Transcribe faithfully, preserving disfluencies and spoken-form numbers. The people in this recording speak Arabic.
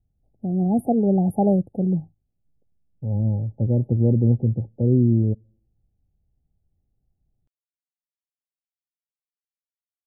يعني عسل والعسلات كلها. اه افتكرتك برضه ممكن تختاري